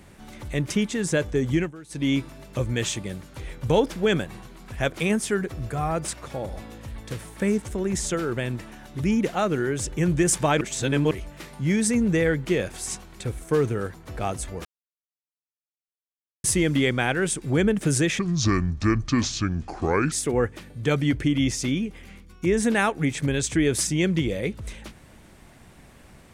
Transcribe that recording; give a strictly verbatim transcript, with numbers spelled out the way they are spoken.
and teaches at the University of Michigan. Both women have answered God's call to faithfully serve and lead others in this vital ceremony, using their gifts to further God's work. C M D A Matters, Women Physicians and Dentists in Christ, or W P D C, is an outreach ministry of C M D A